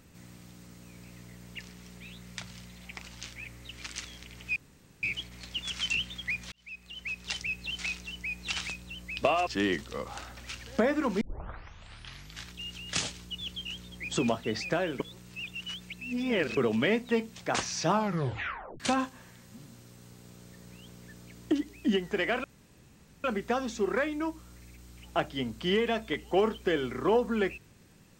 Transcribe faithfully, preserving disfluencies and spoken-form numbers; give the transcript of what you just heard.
Va, chico. Pedro, mi... Su Majestad el... promete casar y, y entregar la mitad de su reino a quien quiera que corte el roble